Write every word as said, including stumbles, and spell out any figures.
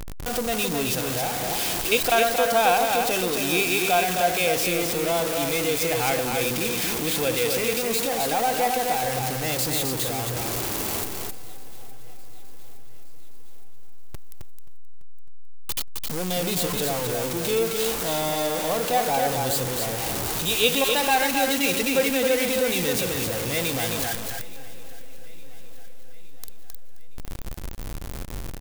तो मैं नहीं बोल सकता। एक कारण तो था कि चलो ये एक कारण था कि ऐसे थोड़ा इमेज ऐसे हार्ड हो गई थी उस वजह से, लेकिन उसके अलावा क्या क्या कारण थे मैं ऐसे सोच रहा हूँ। वो मैं भी सोच रहा हूँ क्योंकि और क्या कारण हो सकता है। ये एक लगता कारण की वजह से इतनी बड़ी मेजोरिटी तो नहीं मिल सकती, मैं नहीं मानता।